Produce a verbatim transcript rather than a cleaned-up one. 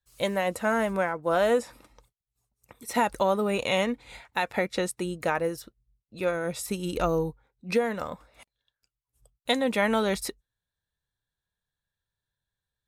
in that time where I was tapped all the way in, I purchased the God is Your C E O journal. In the journal, there's two